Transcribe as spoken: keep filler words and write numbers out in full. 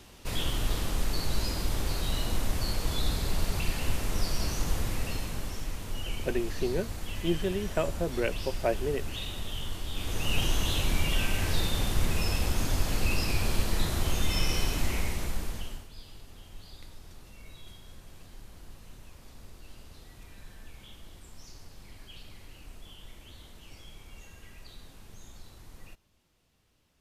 A budding singer easily held her breath for five minutes.